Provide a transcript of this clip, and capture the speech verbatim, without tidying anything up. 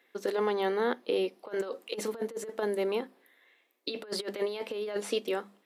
dos de la mañana, eh, cuando eso fue antes de pandemia, y pues yo tenía que ir al sitio